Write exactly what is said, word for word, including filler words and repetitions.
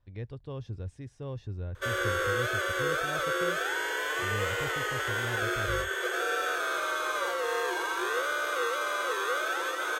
גט אותו, שזה הסיסו, שזה הסיסו, שזה שתקלו את רעשתי, ואותו סיסו שומע בטח.